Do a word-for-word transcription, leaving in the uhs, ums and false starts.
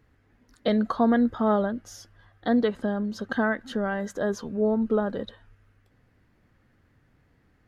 In common parlance, endotherms are characterized as "warm-blooded".